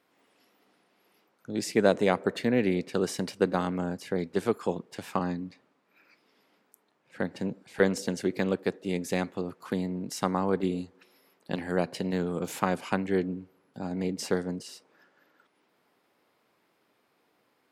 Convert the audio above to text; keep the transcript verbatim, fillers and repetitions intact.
We see that the opportunity to listen to the Dhamma, it's very difficult to find. For, for instance, we can look at the example of Queen Samawati and her retinue of five hundred uh, maidservants.